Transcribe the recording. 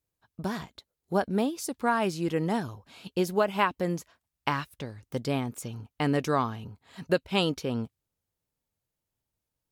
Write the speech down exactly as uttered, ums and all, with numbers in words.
But what may surprise you to know is what happens after the dancing and the drawing, the painting